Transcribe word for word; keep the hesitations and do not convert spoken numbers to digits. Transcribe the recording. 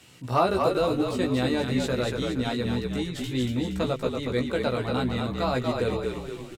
ಭಾರತದ ಮುಖ್ಯ ನ್ಯಾಯಾಧೀಶರಾಗಿ ನ್ಯಾಯಮೂರ್ತಿ ಶ್ರೀ ನೂಥಲಪತಿ ವೆಂಕಟರಮಣ ನೇಮಕ ಆಗಿದ್ದರು.